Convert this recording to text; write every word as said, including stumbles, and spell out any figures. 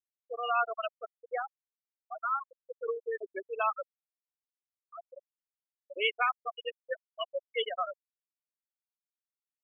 पुनरागमन प्रक्रिया अनावश्यकरूपेण जटिला अस्ति। तेषां समयस्य समस्यः